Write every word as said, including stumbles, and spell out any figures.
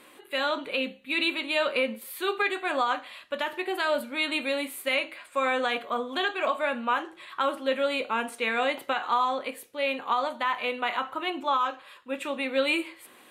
filmed a beauty video in super duper long, but that's because I was really really sick for like a little bit over a month. I was literally on steroids, but I'll explain all of that in my upcoming vlog, which will be really